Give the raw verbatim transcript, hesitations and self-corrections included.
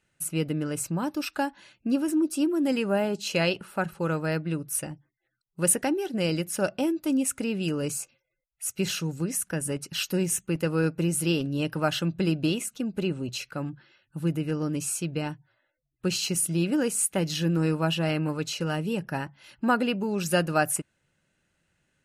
— осведомилась матушка, невозмутимо наливая чай в фарфоровое блюдце. Высокомерное лицо Энтони скривилось. «Спешу высказать, что испытываю презрение к вашим плебейским привычкам», — выдавил он из себя. «Посчастливилось стать женой уважаемого человека, могли бы уж за двадцать